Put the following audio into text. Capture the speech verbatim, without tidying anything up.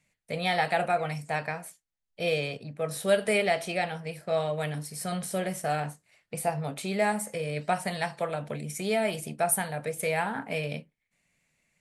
tenía la carpa con estacas. Eh, y por suerte la chica nos dijo, bueno, si son solo esas, esas mochilas, eh, pásenlas por la policía y si pasan la P C A,